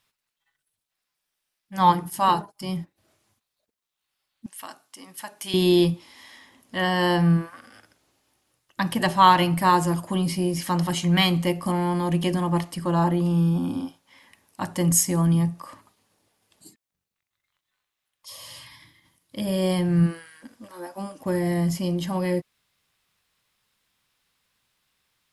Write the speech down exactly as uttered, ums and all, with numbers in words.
No, infatti. Infatti, infatti ehm, anche da fare in casa alcuni si, si fanno facilmente, ecco, non, non richiedono particolari attenzioni, ecco. Ehm, vabbè, comunque sì, diciamo che